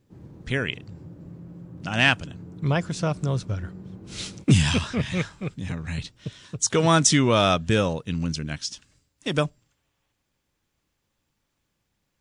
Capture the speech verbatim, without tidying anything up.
Period. Not happening. Microsoft knows better. Yeah. Yeah, right. Let's go on to uh, Bill in Windsor next. Hey, Bill.